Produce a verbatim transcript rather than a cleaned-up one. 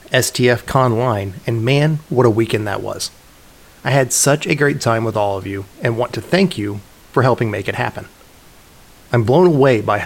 S T F Conline, and man, what a weekend that was. I had such a great time with all of you, and want to thank you for helping make it happen. I'm blown away by